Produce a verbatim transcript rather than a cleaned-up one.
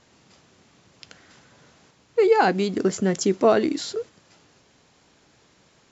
я обиделась на типа алису